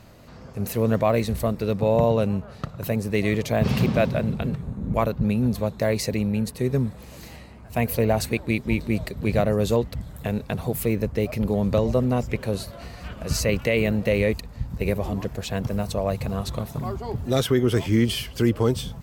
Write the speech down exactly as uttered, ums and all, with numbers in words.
them throwing their bodies in front of the ball and the things that they do to try and keep that, and, and what it means, what Derry City means to them. Thankfully last week we we, we, we got a result, and, and hopefully that they can go and build on that, because as I say, day in, day out, they give one hundred percent, and that's all I can ask of them. Last week was a huge three points.